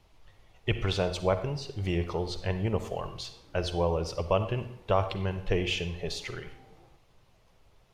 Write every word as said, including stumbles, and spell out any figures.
It presents weapons, vehicles, and uniforms, as well as abundant documentation history.